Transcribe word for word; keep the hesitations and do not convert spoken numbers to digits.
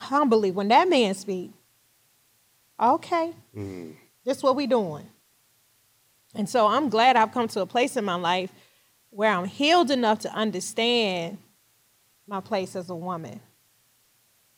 humbly, when that man speaks, okay, mm. this is what we doing. And so I'm glad I've come to a place in my life where I'm healed enough to understand my place as a woman.